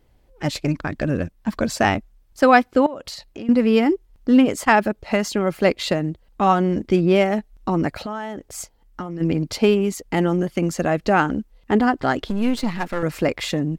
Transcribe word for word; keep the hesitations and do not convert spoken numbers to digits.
actually getting quite good at it, I've got to say. So I thought, end of year, let's have a personal reflection on the year, on the clients, on the mentees, and on the things that I've done. And I'd like you to have a reflection